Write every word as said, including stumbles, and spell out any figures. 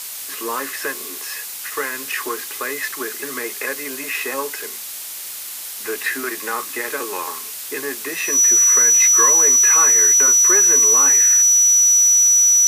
life sentence, French was placed with inmate Eddie Lee Shelton. The two did not get along, in addition to French growing tired of prison life.